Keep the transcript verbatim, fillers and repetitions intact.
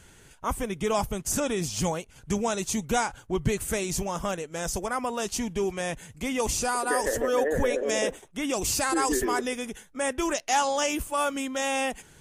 I'm finna get off into this joint, the one that you got with Big Phase one hundred, man. So what I'm gonna let you do, man, give your shout-outs real quick, man. Give your shout-outs, my nigga. Man, do the L A for me, man.